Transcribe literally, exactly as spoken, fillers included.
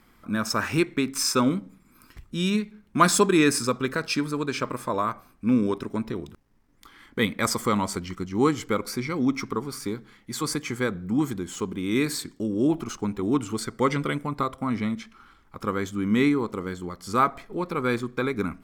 nessa repetição, e mas sobre esses aplicativos eu vou deixar para falar num outro conteúdo. Bem, essa foi a nossa dica de hoje, espero que seja útil para você. E se você tiver dúvidas sobre esse ou outros conteúdos, você pode entrar em contato com a gente através do e-mail, através do WhatsApp ou através do Telegram.